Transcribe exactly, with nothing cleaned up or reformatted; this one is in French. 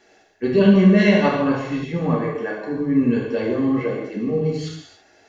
Le dernier maire avant la fusion avec la commune d'Hayange a été Maurice Roux.